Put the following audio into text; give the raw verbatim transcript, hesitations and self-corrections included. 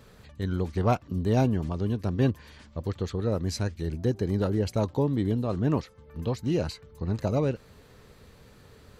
En lo que va de año, Madoño también ha puesto sobre la mesa que el detenido había estado conviviendo al menos dos días con el cadáver.